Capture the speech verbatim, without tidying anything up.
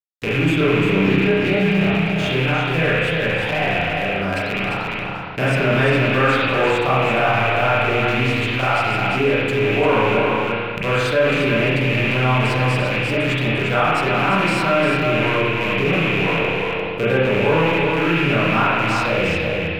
That's an amazing verse, of course, talking about how God gave Jesus Christ as a gift to the world. Verse seventeen and eighteen, and went on to say something. It's interesting because God said, "I'm His Son into the world, and in the world, but that the world through Him might be saved."